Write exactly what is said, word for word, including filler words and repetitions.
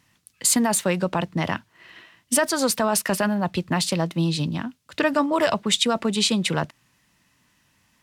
syna swojego partnera, za co została skazana na piętnaście lat więzienia, którego mury opuściła po dziesięciu latach.